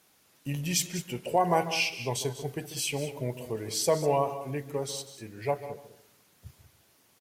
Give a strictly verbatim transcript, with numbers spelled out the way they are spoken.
Il dispute trois matchs dans cette compétition contre les Samoa, l'Écosse et le Japon.